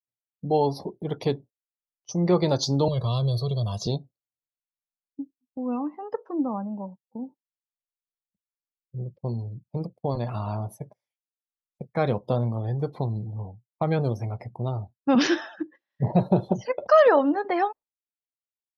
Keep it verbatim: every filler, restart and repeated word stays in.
뭐 소 이렇게 충격이나 진동을 가하면 소리가 나지. 뭐야? 핸드폰도 아닌 것 같고. 핸드폰 핸드폰에 아 색 색깔이 없다는 걸 핸드폰으로 화면으로 생각했구나. 색깔이 없는데 형